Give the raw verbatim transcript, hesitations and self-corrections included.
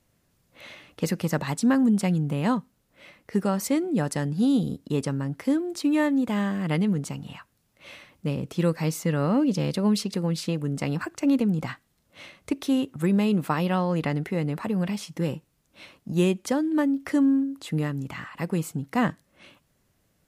계속해서 마지막 문장인데요. 그것은 여전히 예전만큼 중요합니다. 라는 문장이에요. 네, 뒤로 갈수록 이제 조금씩 조금씩 문장이 확장이 됩니다. 특히 remain vital 이라는 표현을 활용을 하시되 예전만큼 중요합니다. 라고 했으니까